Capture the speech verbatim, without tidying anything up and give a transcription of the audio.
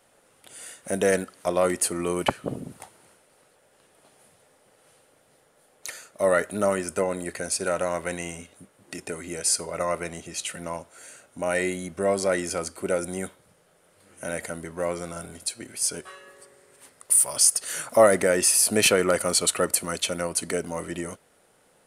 and then allow it to load. Alright, now it's done. You can see that I don't have any detail here, so I don't have any history now. My browser is as good as new, and I can be browsing and it will be safe fast. Alright guys, make sure you like and subscribe to my channel to get more video.